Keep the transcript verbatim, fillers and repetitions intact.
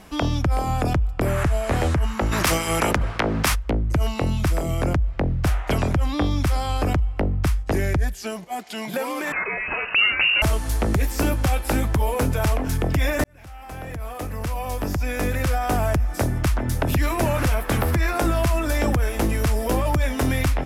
It's about to go down. It's about to go down. Get high under all the city lights. You won't have to feel lonely when you are with me.